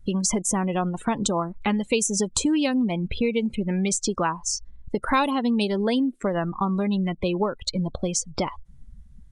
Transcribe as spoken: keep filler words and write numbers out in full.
knockings had sounded on the front door, and the faces of two young men peered in through the misty glass, the crowd having made a lane for them on learning that they worked in the place of death.